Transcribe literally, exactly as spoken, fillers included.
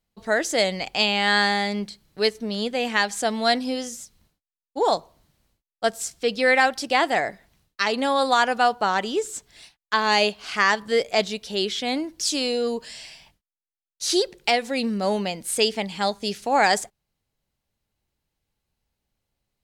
person, and with me they have someone who's cool. Let's figure it out together. I know a lot about bodies. I have the education to keep every moment safe and healthy for us.